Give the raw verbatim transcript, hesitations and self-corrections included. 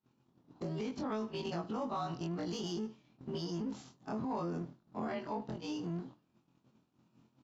The literal meaning of lubang in Malay means a hole or an opening.